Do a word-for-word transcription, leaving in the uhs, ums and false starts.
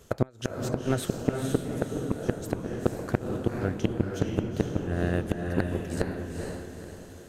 Natomiast grze na służbę z tym kraju, który